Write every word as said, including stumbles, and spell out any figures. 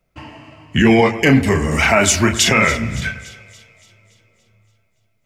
Your Emperor has returned.